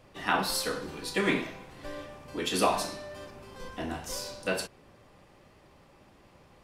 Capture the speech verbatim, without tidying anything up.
house or who was doing it, which is awesome. And that's, that's